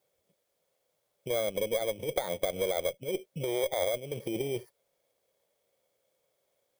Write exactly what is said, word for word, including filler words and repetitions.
เนี่ยมันมีอารมณ์ที่ต่างกันเวลาแบบดูออกว่านี่เป็นซีรีส์